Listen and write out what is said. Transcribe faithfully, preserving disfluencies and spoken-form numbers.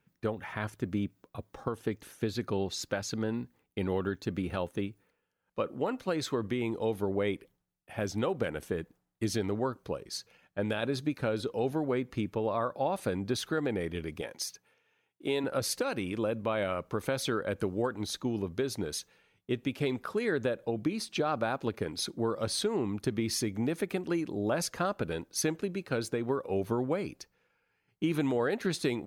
don't have to be a perfect physical specimen in order to be healthy. But one place where being overweight has no benefit is in the workplace. And that is because overweight people are often discriminated against. In a study led by a professor at the Wharton School of Business, it became clear that obese job applicants were assumed to be significantly less competent simply because they were overweight. Even more interesting,